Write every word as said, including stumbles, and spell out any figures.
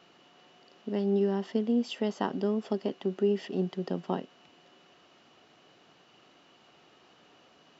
when you are feeling stressed out don't forget to breathe into the void